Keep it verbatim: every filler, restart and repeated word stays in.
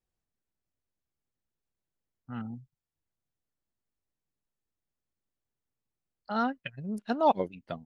Hum. Ah, é é nova então.